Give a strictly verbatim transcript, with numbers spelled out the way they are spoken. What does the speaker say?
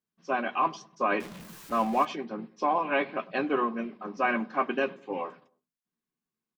Seine Amtszeit nahm Washington zahlreiche Änderungen an seinem Kabinett vor.